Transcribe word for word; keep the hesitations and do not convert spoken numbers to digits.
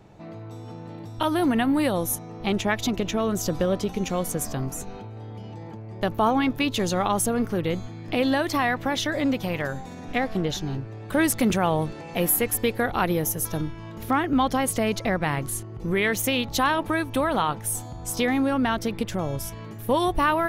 aluminum wheels, and traction control and stability control systems. The following features are also included: a low tire pressure indicator, air conditioning, cruise control, a six-speaker audio system, front multi-stage airbags, rear seat child-proof door locks, steering wheel mounted controls, full power